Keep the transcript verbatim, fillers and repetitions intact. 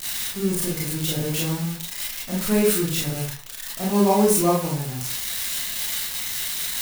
We would think of each other, Joan, and pray for each other, and we'll always love one another.